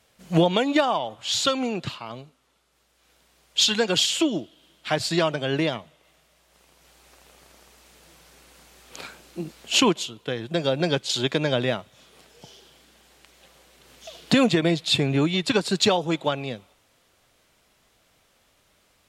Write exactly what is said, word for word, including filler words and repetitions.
我们要生命堂是那个数，还是要那个量？数值，对，那个那个值跟那个量。弟兄姐妹，请留意，这个是教会观念。